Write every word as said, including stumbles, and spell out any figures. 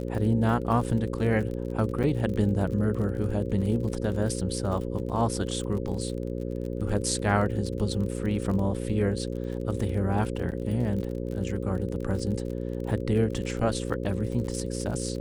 Had he not often declared how great had been that murderer who had been able to divest himself of all such scruples, who had scoured his bosom free from all fears of the hereafter, and, as regarded the present, had dared to trust for everything to success?